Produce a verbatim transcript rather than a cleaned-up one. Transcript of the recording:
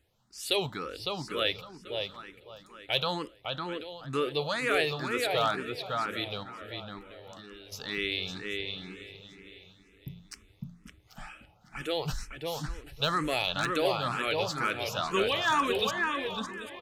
so good, so good. Like, like, like, I don't, I don't. The the way I the way describe I describe Vino Vino is a a. I don't. I don't. Never mind. I don't know how to describe this album. The way I would describe